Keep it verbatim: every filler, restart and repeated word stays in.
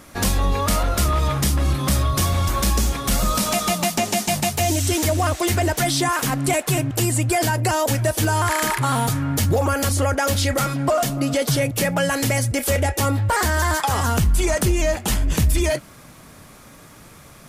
Anything you want, pull it in the pressure. I take it easy, girl, I go with the flow. Uh, woman, I slow down, she ramp up. D J check treble and bass, defeat the pump. Uh, T A D A, T A D A.